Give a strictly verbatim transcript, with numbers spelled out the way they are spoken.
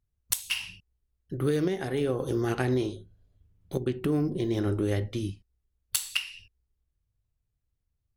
Dwe me aryo I makani obitum I neno dwe adi.